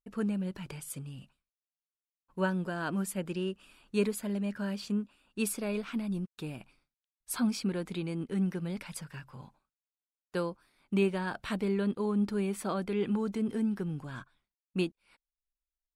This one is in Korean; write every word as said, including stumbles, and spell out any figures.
보냄을 받았으니 왕과 모사들이 예루살렘에 거하신 이스라엘 하나님께 성심으로 드리는 은금을 가져가고 또 네가 바벨론 온 도에서 얻을 모든 은금과 및